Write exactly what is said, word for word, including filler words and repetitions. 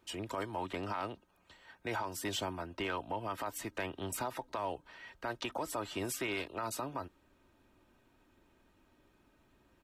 選舉冇影響。呢項線上民調冇辦法設定誤差幅度，但結果就顯示亞省民